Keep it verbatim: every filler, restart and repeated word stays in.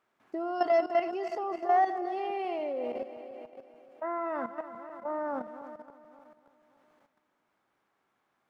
Dude, I beg you so badly. Ah, ah.